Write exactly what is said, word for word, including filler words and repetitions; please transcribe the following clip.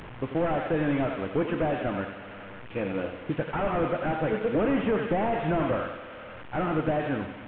before I said anything else, like, what's your badge number? Canada. He's like, I don't have a badge. I was like, what is your badge number? I don't have a badge number.